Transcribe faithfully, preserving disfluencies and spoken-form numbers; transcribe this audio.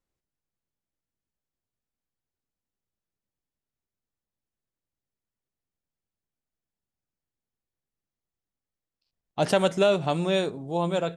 अच्छा, मतलब हमें वो हमें रख